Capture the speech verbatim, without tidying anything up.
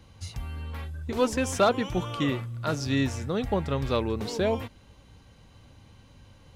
E você sabe por que, às vezes, não encontramos a lua no céu?